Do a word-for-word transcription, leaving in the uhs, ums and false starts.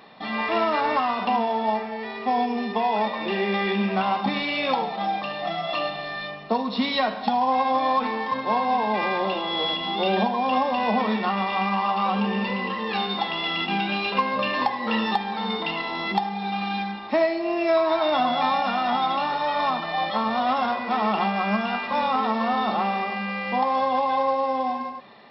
花薄風薄亂那飄，到此一載，愛難。兄啊！